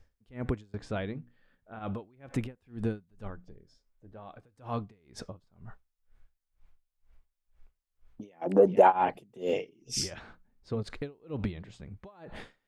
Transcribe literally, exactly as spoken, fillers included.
camp, which is exciting. Uh, but we have to get through the, the dark days, the dog, the dog days of summer. Yeah, the dark days. Yeah. So it's it'll, it'll be interesting. But